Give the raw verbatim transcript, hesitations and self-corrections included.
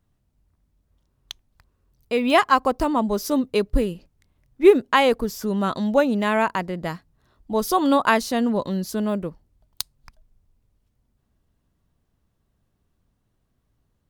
Ewia akɔtama bosom epue, wim ayɛ kusuu ma mbɔ nyinara adeda. Bosom no ahyɛn wɔ nsu no do.